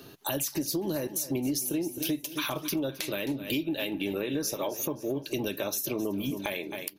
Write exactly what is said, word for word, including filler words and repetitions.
Als Gesundheitsministerin tritt Hartinger-Klein gegen ein generelles Rauchverbot in der Gastronomie ein.